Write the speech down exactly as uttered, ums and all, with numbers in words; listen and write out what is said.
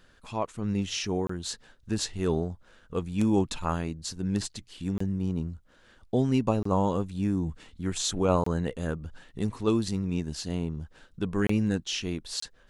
Caught from these shores, this hill, of you, O tides, the mystic human meaning. Only by law of you, your swell and ebb, enclosing me the same, the brain that shapes,